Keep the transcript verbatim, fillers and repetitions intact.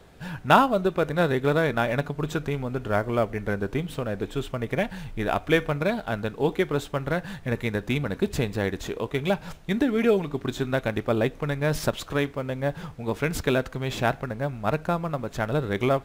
நான் வந்து பார்த்தீங்கன்னா ரெகுலராக நான் எனக்கு பிடிச்ச தீம் வந்து டிராகுலா அப்படின்ற இந்த தீம். ஸோ நான் இதை சூஸ் பண்ணிக்கிறேன், இதை அப்ளை பண்ணுறேன், அண்ட் தென் ஓகே ப்ரெஸ் பண்ணுறேன். எனக்கு இந்த தீம் எனக்கு சேஞ்ச் ஆகிடுச்சு. ஓகேங்களா? இந்த வீடியோ உங்களுக்கு பிடிச்சிருந்தா கண்டிப்பாக லைக் பண்ணுங்கள், சப்ஸ்கிரைப் பண்ணுங்கள், உங்கள் ஃப்ரெண்ட்ஸ்க்கு எல்லாத்துக்குமே ஷேர் பண்ணுங்கள். மறக்காமல் நம்ம சேனலை ரெகுலர்